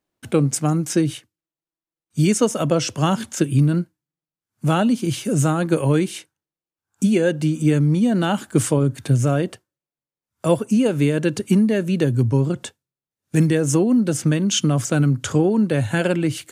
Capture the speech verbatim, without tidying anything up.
achtundzwanzig. Jesus aber sprach zu ihnen: Wahrlich, ich sage euch, ihr, die ihr mir nachgefolgt seid, auch ihr werdet in der Wiedergeburt, wenn der Sohn des Menschen auf seinem Thron der Herrlichkeit